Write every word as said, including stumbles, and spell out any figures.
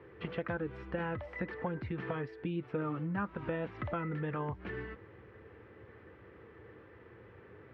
To check out its stats, six point two five speed, so not the best, but in the middle.